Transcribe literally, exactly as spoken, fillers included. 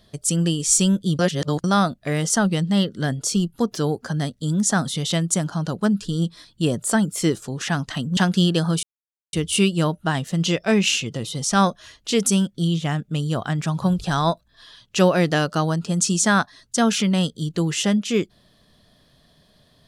经历新一波热浪，而校园内冷气不足可能影响学生健康的问题也再次浮上台面。长堤联合学区有 百分之二十 的学校至今依然没有安装空调。周二的高温天气下，教室内一度升至